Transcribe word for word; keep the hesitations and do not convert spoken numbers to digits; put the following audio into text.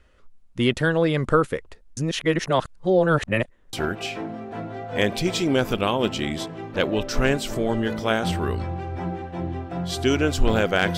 The eternally imperfect. Search and teaching methodologies that will transform your classroom. Students will have access